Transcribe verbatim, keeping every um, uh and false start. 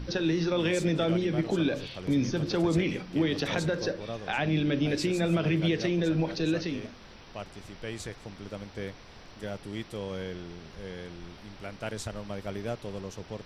الهجرة الغير نظامية بكل من سبتة وميليا، ويتحدث عن المدينتين المغربيتين المحتلتين. Participéis, es completamente gratuito el, el implantar esa norma de calidad, todos los soportes